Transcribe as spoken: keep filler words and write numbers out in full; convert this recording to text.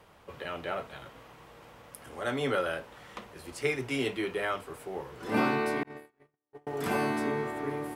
up, down, down, up, down. And what I mean by that is if you take the D and do it down for four. One, two, three, four, one, two, three,